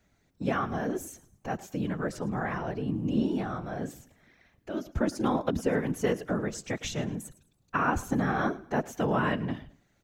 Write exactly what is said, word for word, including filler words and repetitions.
Yamas, that's the universal morality. Niyamas, those personal observances or restrictions. Asana, that's the one